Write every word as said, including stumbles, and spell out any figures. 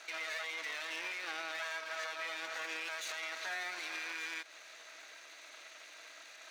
بغير علم ويتبع كل شيطان